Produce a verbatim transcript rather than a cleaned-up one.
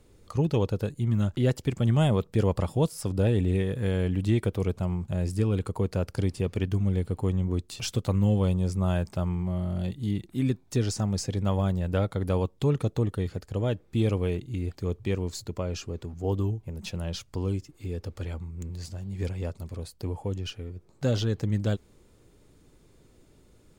Круто, вот это именно... Я теперь понимаю вот первопроходцев, да, или э, людей, которые там э, сделали какое-то открытие, придумали какое-нибудь что-то новое, не знаю, там, э, и, или те же самые соревнования, да, когда вот только-только их открывают первые, и ты вот первый вступаешь в эту воду и начинаешь плыть, и это прям, не знаю, невероятно просто. Ты выходишь, и даже эта медаль...